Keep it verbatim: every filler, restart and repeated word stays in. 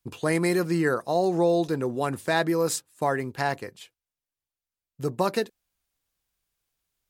and Playmate of the Year, all rolled into one fabulous farting package. The bucket